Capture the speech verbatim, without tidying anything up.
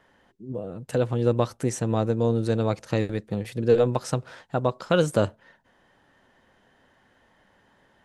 Ba- Telefoncuda baktıysa madem onun üzerine vakit kaybetmeyelim. Şimdi bir de ben baksam ya bakarız da